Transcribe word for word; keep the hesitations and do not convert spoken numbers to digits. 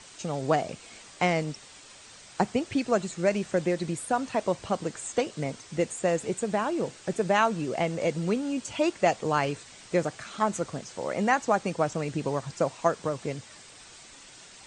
way. And I think people are just ready for there to be some type of public statement that says it's a value. It's a value. And, and when you take that life, there's a consequence for it. And that's why I think why so many people were so heartbroken